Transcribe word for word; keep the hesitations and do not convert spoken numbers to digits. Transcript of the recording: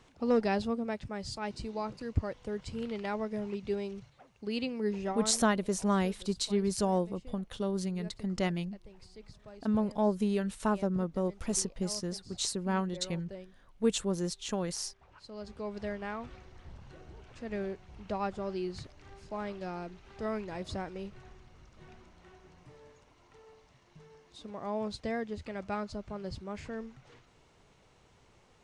Hello guys, welcome back to my Sly two walkthrough, part thirteen, and now we're going to be doing leading Rajan. Which side of his life did she resolve upon closing and condemning? Among all the unfathomable precipices which surrounded him, which was his choice? So let's go over there now. Try to dodge all these flying uh, throwing knives at me. So we're almost there, just going to bounce up on this mushroom.